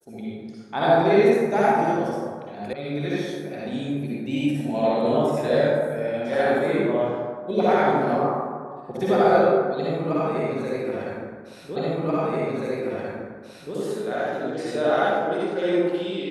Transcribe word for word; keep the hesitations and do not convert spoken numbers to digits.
في انا البلاي ليست بتاعتي كده اصلا، يعني هتلاقي انجلش في قديم في جديد في مهرجانات في راب في مش عارف ايه، اه كل حاجه متنوعه. وبتبقى بقى بعدين كل واحده ايه مزاج كده حلو، بعدين كل واحده ايه مزاج كده حلو. بص الأكل الميكس ده عارف أغنية كايروكي